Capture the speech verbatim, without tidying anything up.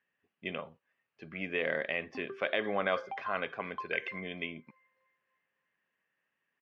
you know, to be there and to for everyone else to kind of come into that community.